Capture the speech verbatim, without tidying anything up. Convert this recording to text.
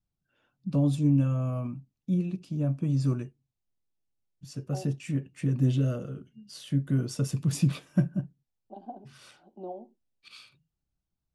dans une euh, île qui est un peu isolée. Je ne sais pas si Oh, tu, tu as déjà euh, su que ça c'est possible. non.